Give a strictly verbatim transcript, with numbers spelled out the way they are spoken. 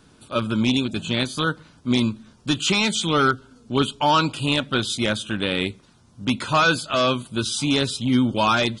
of the meeting with the chancellor. I mean, the chancellor was on campus yesterday because of the C S U-wide